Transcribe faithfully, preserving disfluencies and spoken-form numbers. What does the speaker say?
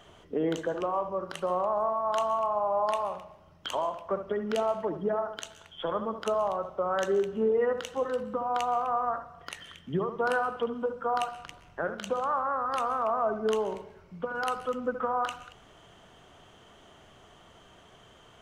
एकला बरदा कटैया भैया शर्म का तारे ये पर्दा यो दया तुंद का हृदय यो दया तुंद का